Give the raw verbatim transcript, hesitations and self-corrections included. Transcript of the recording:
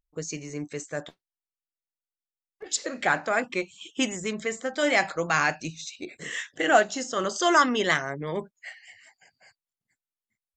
questi disinfestatori. Ho cercato anche i disinfestatori acrobatici, però ci sono solo a Milano.